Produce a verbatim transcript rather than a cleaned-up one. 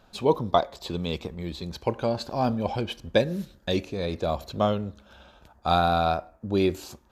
So welcome back to the Meerkat Musings podcast. I'm your host Ben, aka Daft Timon, uh, with